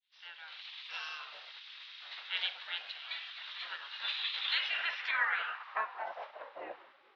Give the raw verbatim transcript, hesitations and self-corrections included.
instead of uh, any printing. This is the story.